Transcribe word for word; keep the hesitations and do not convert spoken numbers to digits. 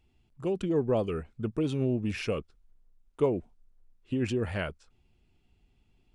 Go to your brother, the prison will be shut. Go, here's your hat.